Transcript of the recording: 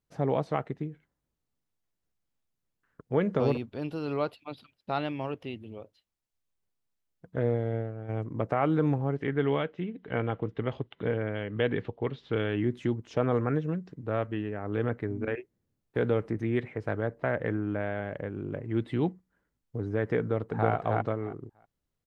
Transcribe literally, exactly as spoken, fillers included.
اسهل واسرع كتير. وانت برضه؟ طيب انت دلوقتي مثلا بتتعلم مهارة ايه دلوقتي؟ أه بتعلم مهارة ايه دلوقتي؟ انا كنت باخد أه بادئ في كورس آه، يوتيوب شانل مانجمنت. ده بيعلمك مم. ازاي تقدر تدير حسابات ال- اليوتيوب، وازاي تقدر تحقق افضل